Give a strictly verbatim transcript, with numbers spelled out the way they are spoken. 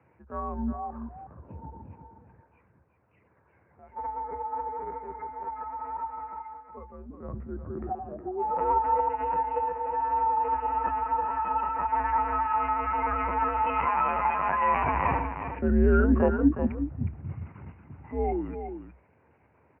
Can you hear him coming? Coming? Holy.